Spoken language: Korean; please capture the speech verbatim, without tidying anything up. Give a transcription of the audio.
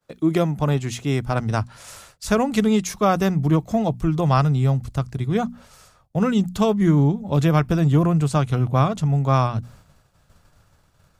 의견 보내주시기 바랍니다. 새로운 기능이 추가된 무료 콩 어플도 많은 이용 부탁드리고요. 오늘 인터뷰 어제 발표된 여론조사 결과 전문가